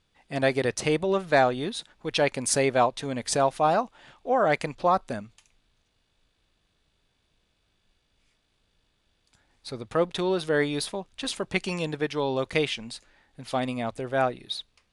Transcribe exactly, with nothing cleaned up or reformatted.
And I get a table of values, which I can save out to an Excel file, or I can plot them. So the probe tool is very useful just for picking individual locations and finding out their values.